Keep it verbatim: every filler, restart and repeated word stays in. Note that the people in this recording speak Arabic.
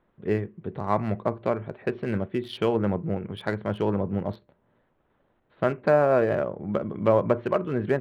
بإيه، بتعمُّق أكتر، هتحس إن ما فيش شغل مضمون، ما فيش حاجة اسمها شغل مضمون أصلًا. فأنت ب ب بس برضه نسبيًا